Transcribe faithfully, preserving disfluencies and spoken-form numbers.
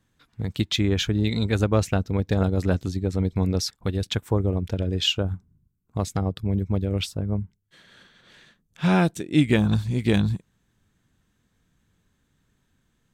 kicsi, és hogy igazából azt látom, hogy tényleg az lehet az igaz, amit mondasz, hogy ez csak forgalomterelésre használható mondjuk Magyarországon. Hát igen, igen.